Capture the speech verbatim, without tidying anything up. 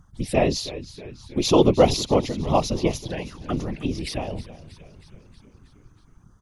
He says, "We saw the Brest squadron pass us yesterday under an easy sail."